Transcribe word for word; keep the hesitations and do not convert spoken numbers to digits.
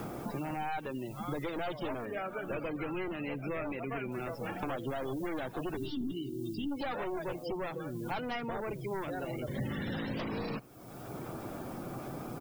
sunana Adam ne daga ina kenan daga Gamaina ne zuwa Maiduguri muna so kuma jiwa ne ya tafi da shi tun ja ban barci ba har nayi mafarki ma wallahi